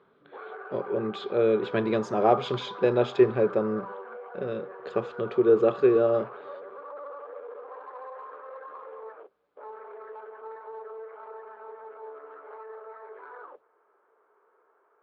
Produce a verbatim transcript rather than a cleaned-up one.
Und, äh, ich meine, die ganzen arabischen Sch Länder stehen halt dann, äh, Kraft Natur der Sache ja